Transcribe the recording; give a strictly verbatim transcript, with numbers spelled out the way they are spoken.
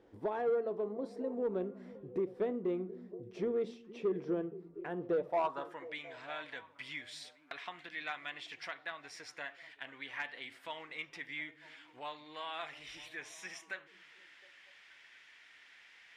Viral of a Muslim woman defending Jewish children and their father from being hurled abuse. Alhamdulillah, I managed to track down the sister and we had a phone interview. Wallahi, the sister...